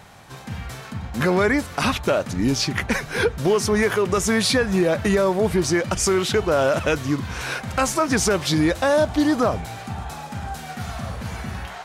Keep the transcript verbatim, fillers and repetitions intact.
Говорит автоответчик. Босс уехал на совещание, я в офисе совершенно один. Оставьте сообщение, а я передам.